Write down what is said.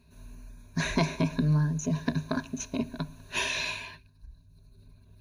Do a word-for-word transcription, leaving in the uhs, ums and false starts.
Immagino, immagino.